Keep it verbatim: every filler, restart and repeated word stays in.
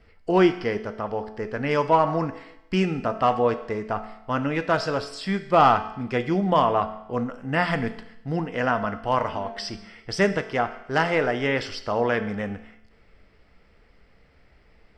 oikeita tavoitteita. Ne ei ole vaan mun pintatavoitteita, vaan ne on jotain sellaista syvää, minkä Jumala on nähnyt mun elämän parhaaksi. Ja sen takia lähellä Jeesusta oleminen